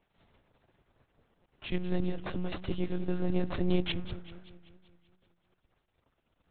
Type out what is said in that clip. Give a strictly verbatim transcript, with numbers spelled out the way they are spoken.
Чем заняться в мастере, когда заняться нечем?